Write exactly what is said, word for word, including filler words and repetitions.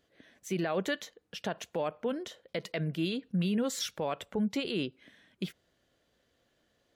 Sie lautet stadtsportbund at m g Bindestrich sport punkt de.